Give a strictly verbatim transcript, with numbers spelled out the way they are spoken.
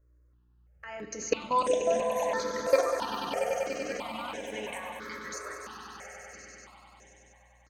I have disabled